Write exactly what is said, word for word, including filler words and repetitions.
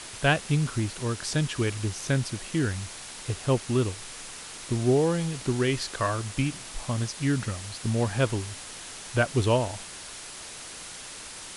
That increased or accentuated his sense of hearing. It helped little. The roaring of the race car beat upon his eardrums the more heavily. That was all.